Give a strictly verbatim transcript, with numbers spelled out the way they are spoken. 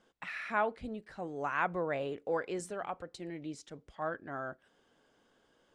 how can you collaborate, or is there opportunities to partner